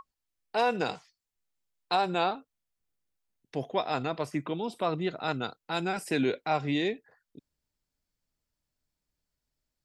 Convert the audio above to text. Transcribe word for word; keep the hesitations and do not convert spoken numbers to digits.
Anna. Anna. Pourquoi Anna? Parce qu'il commence par dire Anna. Anna, c'est le arrière